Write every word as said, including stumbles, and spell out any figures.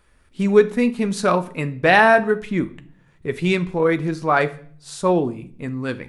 He would think himself in bad repute if he employed his life solely in living.